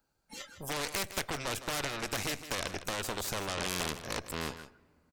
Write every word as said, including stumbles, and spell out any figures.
Voi että kun nois painanut niitä hittejä, niin toi ois ollut sellainen, että